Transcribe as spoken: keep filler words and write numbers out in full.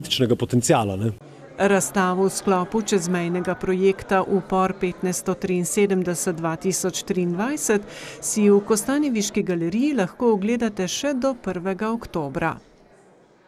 potencijala. Ne? Razstavo v sklopu čezmejnega projekta Upor petnajststo triinsedemdeset dva tisoč triindvajset si v Kostanjeviški galeriji lahko ogledate še do prvega oktobra.